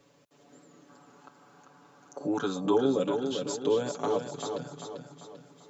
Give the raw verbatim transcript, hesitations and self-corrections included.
курс доллара шестое августа